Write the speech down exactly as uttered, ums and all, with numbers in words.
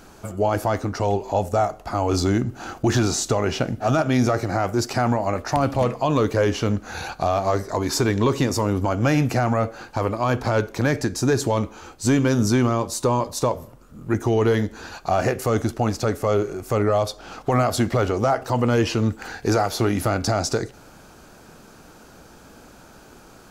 Wi-Fi control of that power zoom, which is astonishing. And that means I can have this camera on a tripod on location. Uh, I'll be sitting looking at something with my main camera, have an iPad connected to this one, zoom in, zoom out, start, stop recording, uh, hit focus points, take pho photographs. What an absolute pleasure. That combination is absolutely fantastic.